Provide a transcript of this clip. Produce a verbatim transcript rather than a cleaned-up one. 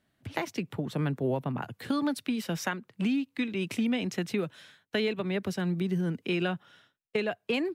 plastikposer, man bruger, hvor meget kød man spiser, samt ligegyldige klimainitiativer, der hjælper mere på samvittigheden, eller, eller end